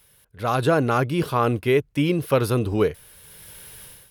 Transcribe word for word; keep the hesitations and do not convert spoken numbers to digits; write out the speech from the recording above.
راجہ ناگی خان کے تین فرزند ہوئے۔